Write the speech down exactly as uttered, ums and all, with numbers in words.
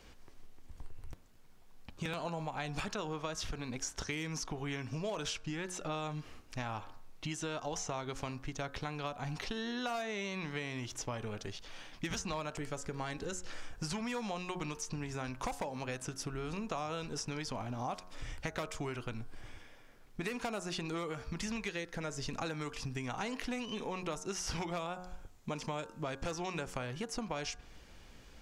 Hier dann auch nochmal ein weiterer Beweis für den extrem skurrilen Humor des Spiels. Ähm, ja, diese Aussage von Peter klang gerade ein klein wenig zweideutig. Wir wissen aber natürlich, was gemeint ist. Sumio Mondo benutzt nämlich seinen Koffer, um Rätsel zu lösen. Darin ist nämlich so eine Art Hacker-Tool drin. Mit dem kann er sich in, mit diesem Gerät kann er sich in alle möglichen Dinge einklinken und das ist sogar manchmal bei Personen der Fall. Hier zum Beispiel